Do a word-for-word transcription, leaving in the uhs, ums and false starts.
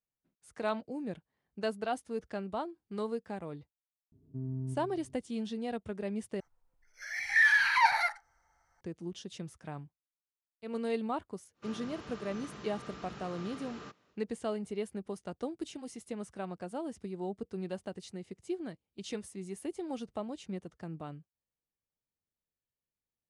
Скрам умер, да здравствует канбан, новый король. Саммари статьи инженера-программиста это лучше, чем Скрам. Эммануэль Маркус, инженер-программист и автор портала Medium, написал интересный пост о том, почему система Scrum оказалась по его опыту недостаточно эффективна и чем в связи с этим может помочь метод канбан.